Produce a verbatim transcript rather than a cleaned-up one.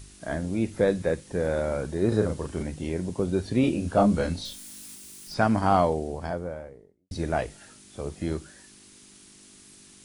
and we felt that uh, there is an opportunity here because the three incumbents somehow have an easy life. So if you